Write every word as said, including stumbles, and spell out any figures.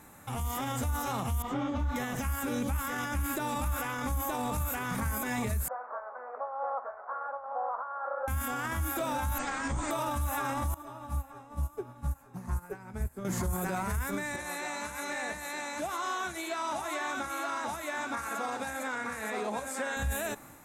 آقا یه قلبم دارم دارم همه دارم دارم حرم تو شده همه دنیای من مرباب منه حسین